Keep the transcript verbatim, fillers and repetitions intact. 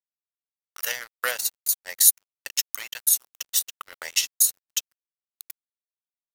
Their presence makes Stonehenge Britain's oldest cremation centre.